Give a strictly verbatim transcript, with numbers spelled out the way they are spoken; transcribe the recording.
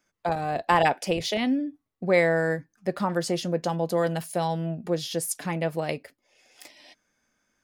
uh, adaptation where the conversation with Dumbledore in the film was just kind of like